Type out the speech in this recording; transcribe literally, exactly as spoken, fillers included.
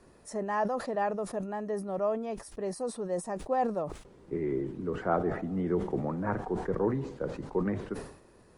Senado, Gerardo Fernández Noroña expresó su desacuerdo. Eh, los ha definido como narcoterroristas y con esto